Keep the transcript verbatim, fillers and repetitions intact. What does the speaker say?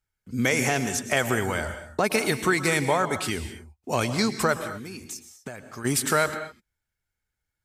Mayhem is everywhere, like at your pregame barbecue. While you prep your meats, that grease trap